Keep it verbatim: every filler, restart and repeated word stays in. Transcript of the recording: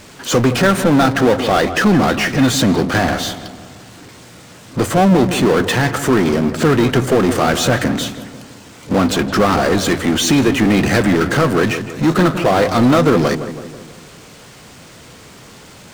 so be careful not to apply too much in a single pass. The foam will cure tack-free in thirty to forty-five seconds. Once it dries, if you see that you need heavier coverage, you can apply another layer.